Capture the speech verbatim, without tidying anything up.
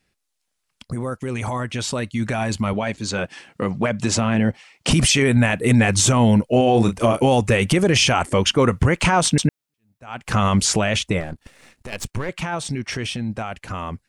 We work really hard, just like you guys. My wife is a, a web designer. Keeps you in that in that zone all uh, all day. Give it a shot, folks. Go to brickhouse nutrition dot com slash Dan. That's brickhouse nutrition dot com